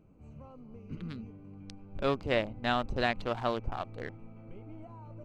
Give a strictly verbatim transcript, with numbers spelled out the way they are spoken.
Okay, now to the actual helicopter.